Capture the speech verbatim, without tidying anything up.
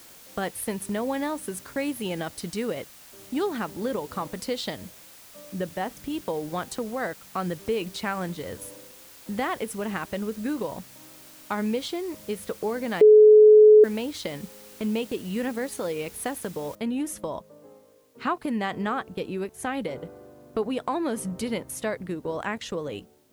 But since no one else is crazy enough to do it, you'll have little competition. The best people want to work on the big challenges. That is what happened with Google. Our mission is to organize information and make it universally accessible and useful. How can that not get you excited? But we almost didn't start Google, actually.